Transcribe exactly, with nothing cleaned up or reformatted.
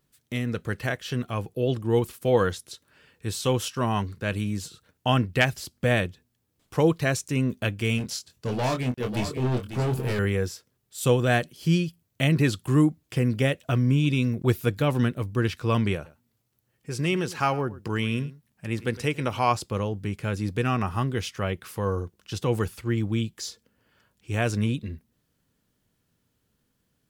in the protection of old-growth forests is so strong that he's on death's bed protesting against the logging of these old-growth areas so that he and his group can get a meeting with the government of British Columbia. His name is Howard Breen, and he's been taken to hospital because he's been on a hunger strike for just over three weeks. He hasn't eaten.